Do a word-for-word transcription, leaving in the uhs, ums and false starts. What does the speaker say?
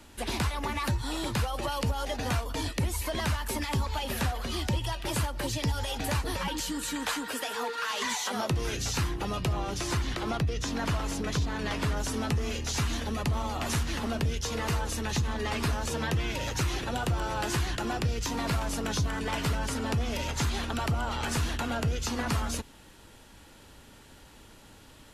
I don't wanna row, row, row the boat. Wrist full of rocks and I hope I float. Big up yourself cause you know they don't. I chew, chew, chew cause they hope I show. I'm a bitch, I'm a boss. I'm a bitch and a boss, I'ma shine like glass. I'm a bitch, I'm a boss. I'm a bitch and a boss, I'ma shine like glass. I'm a bitch, I'm a boss. I'm a bitch and a boss, I'ma shine like glass. I'm a bitch, I'm a boss. I'm a bitch and a boss.